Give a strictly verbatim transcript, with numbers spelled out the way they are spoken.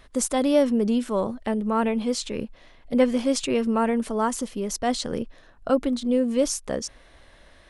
The study of medieval and modern history, and of the history of modern philosophy especially, opened new vistas.